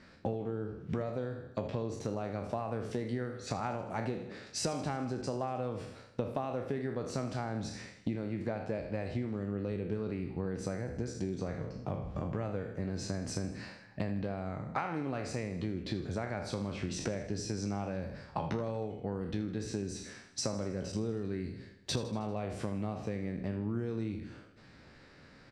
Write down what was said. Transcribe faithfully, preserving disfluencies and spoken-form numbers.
older brother opposed to like a father figure. So I don't, I get, sometimes it's a lot of the father figure, but sometimes, you know, you've got that, that humor and relatability where it's like, this dude's like a, a, a brother in a sense. And, and uh, I don't even like saying dude too, because I got so much respect. This is not a, a bro or a dude. This is somebody that's literally took my life from nothing and, and really